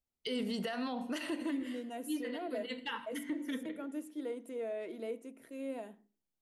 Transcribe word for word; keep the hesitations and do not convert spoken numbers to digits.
Évidemment. L'hymne Oui, je la national. connais pas. Est-ce que tu sais quand est-ce qu'il a été, euh, il a été créé?